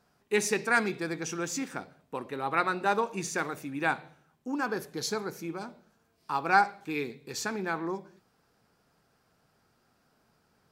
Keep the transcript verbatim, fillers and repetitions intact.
ese trámite de que se lo exija, porque lo habrá mandado y se recibirá. Una vez que se reciba, habrá que examinarlo